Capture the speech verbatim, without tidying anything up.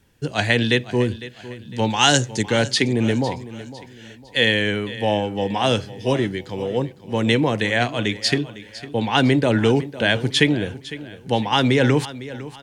og have en let båd, hvor meget det gør tingene nemmere. Øh, hvor, hvor meget hurtigt vi kommer rundt, hvor nemmere det er at lægge til, hvor meget mindre load der er på tingene, hvor meget mere luft